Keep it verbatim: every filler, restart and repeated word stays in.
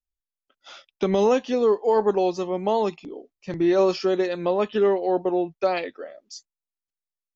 The molecular orbitals of a molecule can be illustrated in molecular orbital diagrams.